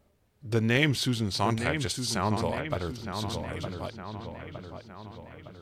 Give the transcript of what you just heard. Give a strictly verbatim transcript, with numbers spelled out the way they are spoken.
The name Susan Sontag just sounds a lot better than Susan Sontag.